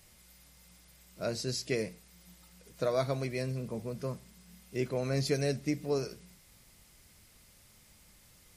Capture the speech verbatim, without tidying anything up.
Así es que trabaja muy bien en conjunto. Y como mencioné, el tipo